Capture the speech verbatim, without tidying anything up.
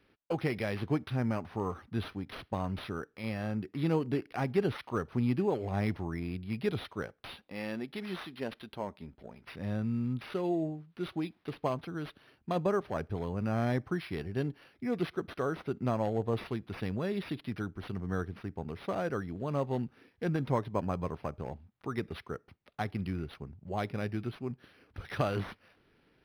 Okay, guys, a quick timeout for this week's sponsor. And, you know, the, I get a script. When you do a live read, you get a script, and it gives you suggested talking points. And so this week, the sponsor is my butterfly pillow, and I appreciate it. And, you know, the script starts that not all of us sleep the same way. sixty-three percent of Americans sleep on their side. Are you one of them? And then talks about my butterfly pillow. Forget the script. I can do this one. Why can I do this one? Because